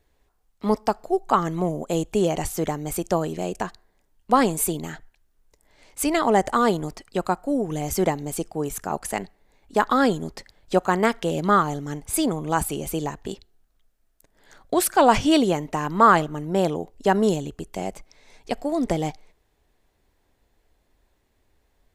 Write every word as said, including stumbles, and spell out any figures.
Mutta kukaan muu ei tiedä sydämesi toiveita, vain sinä. Sinä olet ainut, joka kuulee sydämesi kuiskauksen, ja ainut, joka näkee maailman sinun lasiesi läpi. Uskalla hiljentää maailman melu ja mielipiteet, ja kuuntele,